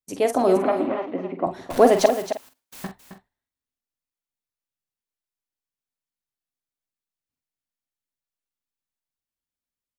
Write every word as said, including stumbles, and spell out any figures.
Si quieres como de un programa en específico, puedes echar.